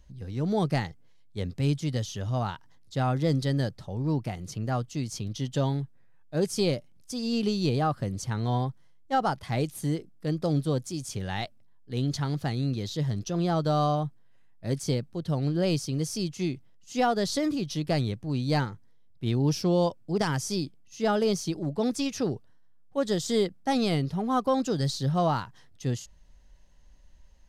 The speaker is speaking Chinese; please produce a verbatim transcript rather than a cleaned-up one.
有幽默感。演悲剧的时候啊，就要认真的投入感情到剧情之中，而且记忆力也要很强哦，要把台词跟动作记起来，临场反应也是很重要的哦。而且不同类型的戏剧需要的身体质感也不一样，比如说武打戏需要练习武功基础，或者是扮演童话公主的时候啊，就